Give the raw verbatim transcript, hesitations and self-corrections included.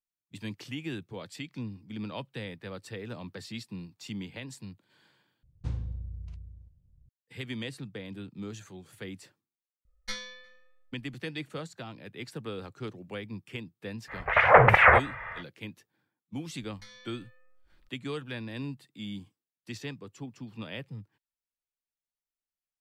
Hvis man klikkede på artiklen, ville man opdage, at der var tale om bassisten Timmy Hansen, heavy metal-bandet Merciful Fate. Men det er bestemt ikke første gang, at Ekstra Bladet har kørt rubrikken kendt dansker død, eller kendt musiker død. Det gjorde det blandt andet i december to tusind og atten,